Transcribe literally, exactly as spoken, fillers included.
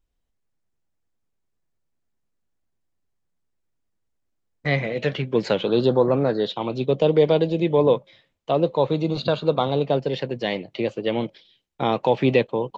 হ্যাঁ হ্যাঁ, এটা ঠিক বলছো। আসলে এই যে বললাম না যে সামাজিকতার ব্যাপারে যদি বলো, তাহলে কফি জিনিসটা আসলে বাঙালি কালচারের সাথে যায় না। ঠিক আছে, যেমন আহ কফি দেখো,